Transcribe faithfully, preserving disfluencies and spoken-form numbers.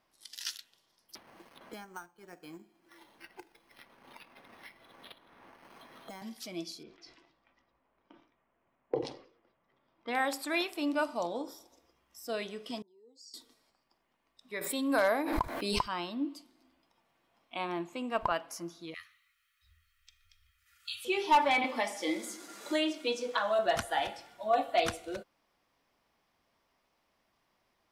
Then work it again. Then finish it. There are three finger holes, so you can use your finger behind and finger button here. If you have any questions, please visit our website or Facebook.